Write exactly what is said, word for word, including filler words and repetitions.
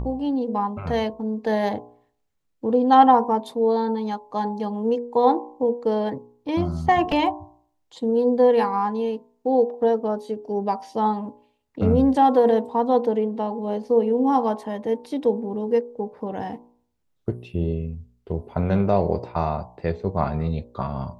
외국인이 응. 많대. 근데 우리나라가 좋아하는 약간 영미권 혹은 음, 일 세계 주민들이 아니고 그래가지고 막상 음. 이민자들을 받아들인다고 해서 융화가 잘 될지도 모르겠고 그래. 그치. 또 받는다고 다 대수가 아니니까.